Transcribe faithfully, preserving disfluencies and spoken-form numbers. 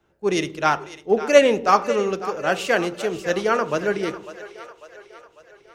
கூறியிருக்கிறார். உக்ரைனின் தாக்குதல்களுக்கு ரஷ்யா நிச்சயம் சரியான பதிலடியை